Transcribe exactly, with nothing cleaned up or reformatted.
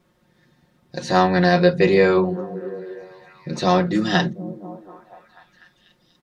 That's how I'm gonna have the video. That's how I do have it.